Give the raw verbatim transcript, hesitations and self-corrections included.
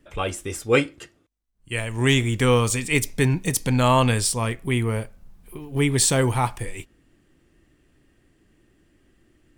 place this week. Yeah, it really does. It, it's been it's bananas. Like we were, we were so happy.